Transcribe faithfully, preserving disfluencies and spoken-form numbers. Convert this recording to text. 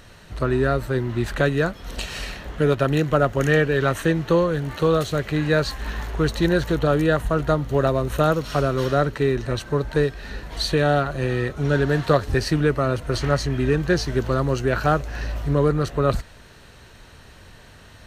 Actualidad en Vizcaya, pero también para poner el acento en todas aquellas cuestiones que todavía faltan por avanzar para lograr que el transporte sea eh, un elemento accesible para las personas invidentes y que podamos viajar y movernos por las